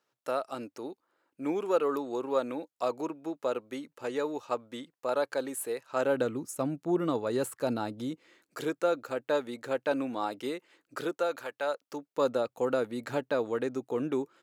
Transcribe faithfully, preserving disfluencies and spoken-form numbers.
ತ ಅಂತು ನೂರ್ವರೊಳು ಒರ್ವನು ಅಗುರ್ಬು ಪರ್ಬಿ ಭಯವು ಹಬ್ಬಿ ಪರಕಲಿಸೆ ಹರಡಲು ಸಂಪೂರ್ಣ ವಯಸ್ಕನಾಗಿ ಘೃತಘಟವಿಘಟನುಮಾಗೆ ಘೃತಘಟ ತುಪ್ಪದ ಕೊಡ ವಿಘಟ ಒಡೆದುಕೊಂಡು